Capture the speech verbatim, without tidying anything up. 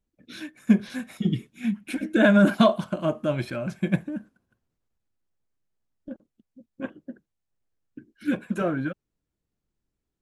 Kürt de hemen atlamış abi. Tabii canım.